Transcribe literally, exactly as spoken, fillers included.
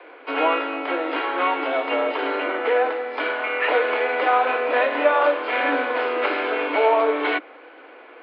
One thing I'll never forget. Hey, you gotta pay your dues.